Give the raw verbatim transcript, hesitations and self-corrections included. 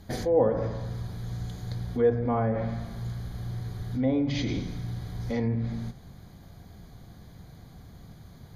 forth with my main sheet. And